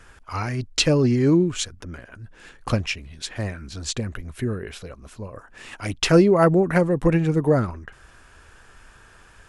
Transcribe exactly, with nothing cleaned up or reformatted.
"I tell you," said the man, clenching his hands and stamping furiously on the floor, "I tell you I won't have her put into the ground."